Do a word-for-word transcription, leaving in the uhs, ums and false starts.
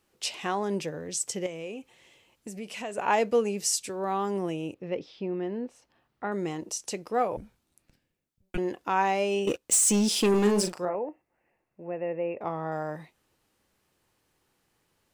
challengers today is because I believe strongly that humans are meant to grow. When I see humans grow, whether they are